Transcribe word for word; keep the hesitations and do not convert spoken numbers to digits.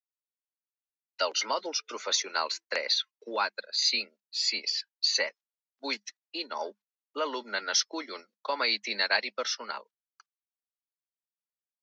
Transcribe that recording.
Dels mòduls professionals tres, quatre, cinc, sis, set, vuit i nou, l'alumne n'escull un com a itinerari personal.